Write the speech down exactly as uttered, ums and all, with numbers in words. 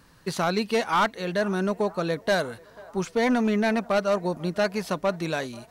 वैशाली के आठ एल्डरमैनों को कलेक्टर पुष्पेंद्र मीणा ने पद और गोपनीयता की शपथ दिलाई।